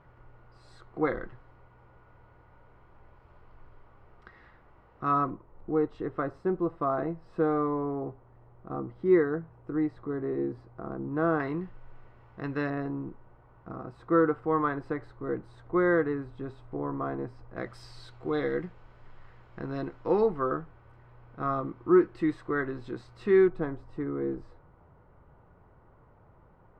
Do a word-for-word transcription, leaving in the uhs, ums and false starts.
squared. Um, which, if I simplify, so um, here three squared is uh, nine, and then uh, square root of four minus x squared squared is just four minus x squared, and then over um, root two squared is just two times two is